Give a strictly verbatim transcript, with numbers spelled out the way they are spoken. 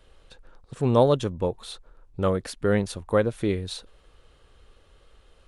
Little knowledge of books, no experience of greater fears.